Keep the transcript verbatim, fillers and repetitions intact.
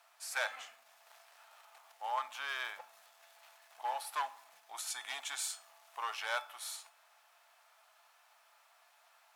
sete, onde constam os seguintes projetos